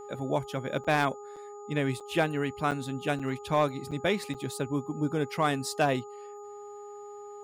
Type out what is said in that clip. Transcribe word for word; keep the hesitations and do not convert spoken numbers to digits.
of a watch of it about, you know, his January plans and January targets, and he basically just said we're, we're going to try and stay